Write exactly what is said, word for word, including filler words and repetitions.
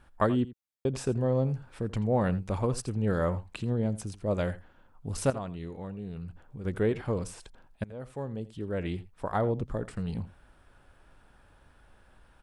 Are ye good, said Merlin, for tomorn the host of Nero, King Rience's brother, will set on you or noon with a great host, and therefore make ye ready, for I will depart from you.